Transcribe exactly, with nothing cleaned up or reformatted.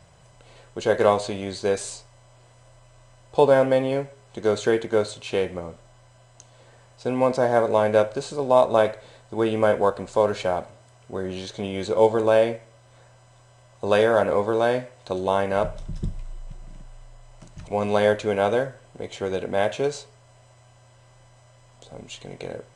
which I could also use this pull down menu to go straight to ghosted shade mode. So then once I have it lined up, this is a lot like the way you might work in Photoshop, where you're just going to use overlay, a layer on overlay to line up one layer to another, make sure that it matches. So I'm just going to get it